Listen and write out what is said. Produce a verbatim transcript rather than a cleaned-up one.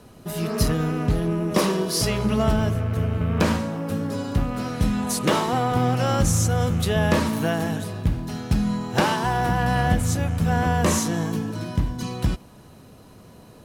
If you turn into see blood, it's not a subject that I surpass.